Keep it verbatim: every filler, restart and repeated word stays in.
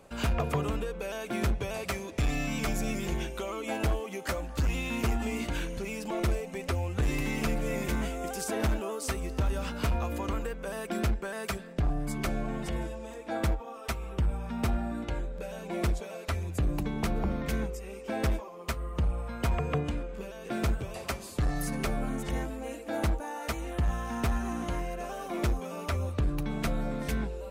I put on the bag, you bag you easy. Girl, you know you complete me. Please, my baby, don't leave me. If you say I know, say you tire. I put on the bag, you bag you.